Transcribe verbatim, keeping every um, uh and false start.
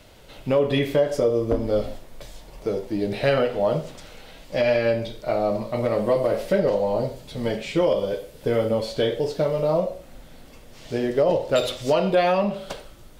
No defects other than the, the, the inherent one. And um, I'm going to rub my finger along to make sure that there are no staples coming out. There you go. That's one down.